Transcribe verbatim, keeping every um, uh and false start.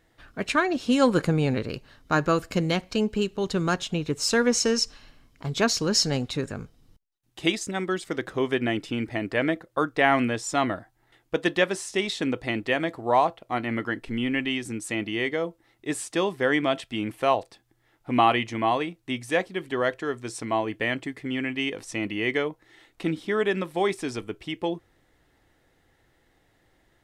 are trying to heal the community by both connecting people to much-needed services and just listening to them. Case numbers for the covid nineteen pandemic are down this summer, but the devastation the pandemic wrought on immigrant communities in San Diego is still very much being felt. Hamadi Jumali, the executive director of the Somali Bantu community of San Diego, can hear it in the voices of the people